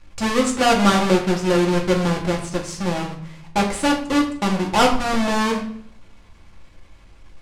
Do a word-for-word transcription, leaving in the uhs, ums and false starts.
To this God Mindmakers lay within my breast of snow. Accept it, and the outcome may